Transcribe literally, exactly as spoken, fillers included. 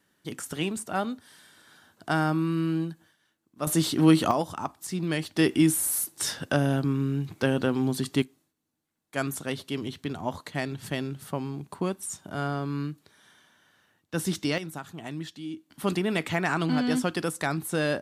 extremst an. Ähm, was ich, wo ich auch abziehen möchte, ist, ähm, da, da muss ich dir ganz recht geben, ich bin auch kein Fan vom Kurz, ähm, dass sich der in Sachen einmischt, die, von denen er keine Ahnung mhm. hat. Er sollte das Ganze